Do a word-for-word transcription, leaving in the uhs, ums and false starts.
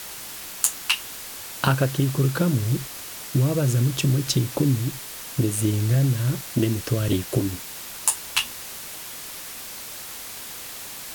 akakiikuru kamwe wabazamu kimwe ky'ikumi nizingana n'emitwaro ikumi.